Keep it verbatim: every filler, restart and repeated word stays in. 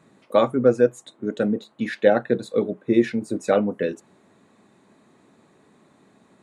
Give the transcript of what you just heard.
Sprachübersetzt wird damit die Stärke des europäischen Sozialmodells.